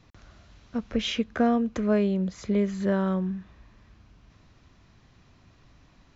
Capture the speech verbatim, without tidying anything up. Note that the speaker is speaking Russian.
а по щекам твоим слезам